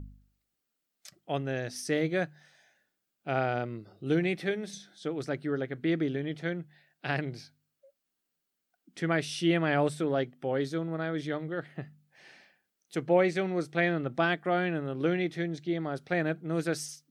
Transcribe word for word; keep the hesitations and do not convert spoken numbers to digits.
on the Sega um, Looney Tunes. So it was like you were like a baby Looney Tune. And to my shame, I also liked Boyzone when I was younger. So Boyzone was playing in the background, and the Looney Tunes game, I was playing it. And there was a